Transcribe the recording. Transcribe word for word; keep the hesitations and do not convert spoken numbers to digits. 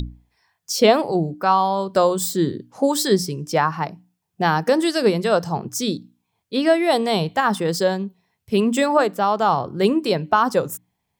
前五高都是忽视型加害。那根据这个研究的统计，一个月内大学生平均会遭到 零点八九次